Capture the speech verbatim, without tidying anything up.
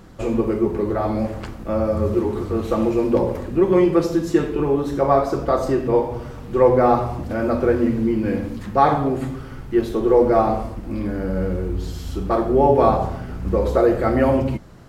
Rządowego Programu Dróg Samorządowych. Drugą inwestycję, która uzyskała akceptację, to droga na terenie gminy Bargów. Jest to droga z Bargłowa do Starej Kamionki.